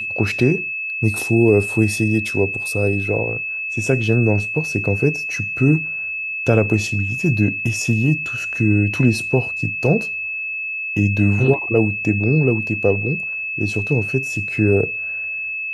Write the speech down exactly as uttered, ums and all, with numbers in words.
projeter, mais qu'il faut, euh, faut essayer, tu vois, pour ça. Et genre, euh, c'est ça que j'aime dans le sport, c'est qu'en fait, tu peux, t'as la possibilité de essayer tout ce que, tous les sports qui te tentent et de voir Mm. là où t'es bon, là où t'es pas bon. Et surtout, en fait, c'est que euh,